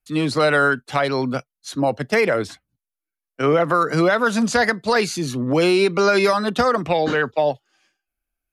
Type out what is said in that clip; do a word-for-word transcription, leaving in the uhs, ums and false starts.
newsletter titled Small Potatoes. Whoever whoever's in second place is way below you on the totem pole there, Paul.